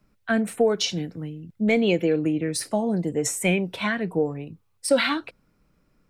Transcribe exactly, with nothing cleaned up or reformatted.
Unfortunately, many of their leaders fall into this same category. So how